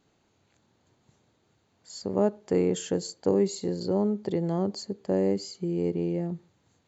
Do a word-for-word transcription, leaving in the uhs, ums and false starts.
сваты шестой сезон тринадцатая серия